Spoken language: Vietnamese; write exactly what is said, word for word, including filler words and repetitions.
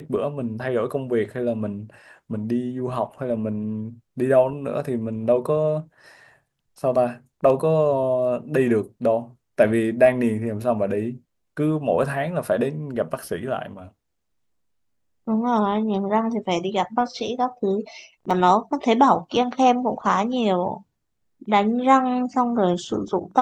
bữa mình thay đổi công việc hay là mình mình đi du học hay là mình đi đâu nữa thì mình đâu có, sao ta, đâu có đi được đâu, tại vì đang niềng thì làm sao mà đi, cứ mỗi tháng là phải đến gặp bác sĩ lại mà. Đúng rồi, niềng răng thì phải đi gặp bác sĩ các thứ, mà nó có thấy bảo kiêng khem cũng khá nhiều, đánh răng xong rồi sử dụng